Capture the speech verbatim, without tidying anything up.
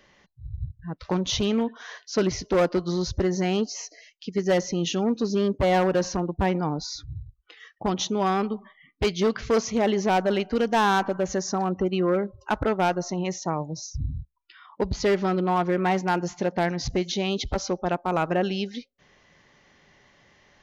Ato contínuo, solicitou a todos os presentes que fizessem juntos e em pé a oração do Pai Nosso. Continuando, pediu que fosse realizada a leitura da ata da sessão anterior, aprovada sem ressalvas. Observando não haver mais nada a se tratar no expediente, passou para a palavra livre.